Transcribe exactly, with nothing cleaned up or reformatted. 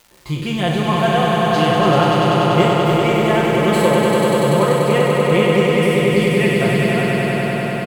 ᱴᱷᱤᱠᱤᱧ ᱟᱸᱡᱚᱢ ᱟᱠᱟᱫᱟ ᱡᱮ ᱦᱚᱞᱟ ᱰᱮᱛ ᱵᱷᱮᱞᱤ ᱨᱮᱭᱟᱜ ᱞᱚᱞᱚᱥᱚᱝ ᱢᱚᱬᱮ ᱜᱮᱞ ᱯᱮ ᱰᱤᱜᱨᱤ ᱥᱮᱱᱴᱤᱜᱨᱮᱰ ᱛᱟᱦᱮᱸ ᱠᱟᱱᱟ?